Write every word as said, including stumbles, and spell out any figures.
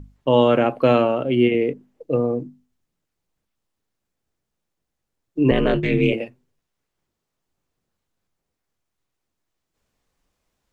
और आपका ये अ, नैना देवी है।